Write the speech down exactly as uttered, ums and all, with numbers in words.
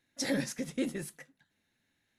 ちゃいますけどいいですか？